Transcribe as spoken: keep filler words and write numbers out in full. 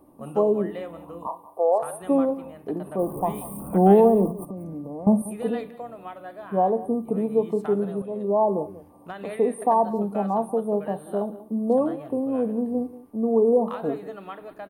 ಒಂದು ಒಳ್ಳೆ ಒಂದು ಸಾಧನೆ ಮಾಡ್ತೀನಿ ಅಂತಕ್ಕಂಥ ಗುರಿ ಇದೆಲ್ಲ ಇಟ್ಕೊಂಡು ಮಾಡಿದಾಗ ನಾನು ಇದನ್ನ ಮಾಡ್ಬೇಕಾದ್ರೆ